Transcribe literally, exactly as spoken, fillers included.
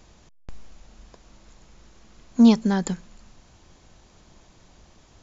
нет надо